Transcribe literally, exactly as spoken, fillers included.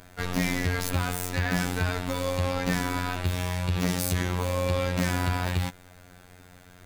Надеюсь, нас не догонят.